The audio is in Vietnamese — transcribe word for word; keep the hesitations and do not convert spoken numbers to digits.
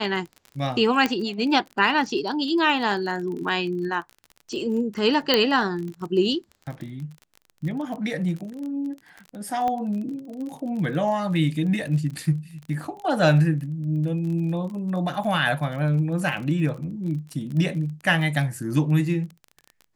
này. Vâng. Thì hôm nay chị nhìn thấy Nhật cái là chị đã nghĩ ngay là là rủ mày, là chị thấy là cái đấy là hợp lý. Hợp lý. Nếu mà học điện thì cũng sau cũng không phải lo, vì cái điện thì thì không bao giờ nó nó nó bão hòa hoặc là nó giảm đi được, chỉ điện càng ngày càng sử dụng thôi chứ.